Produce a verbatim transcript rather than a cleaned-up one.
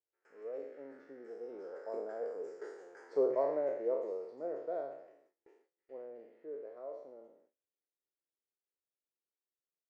right into the video automatically. So it automatically uploads. As a matter of fact, when here at the house, and I'm